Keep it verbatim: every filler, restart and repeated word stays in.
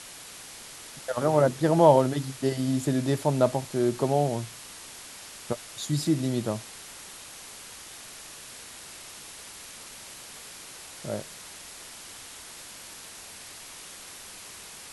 C'est vraiment la pire mort. Le mec, il, il essaie de défendre n'importe comment. Genre, suicide limite, hein. Ouais.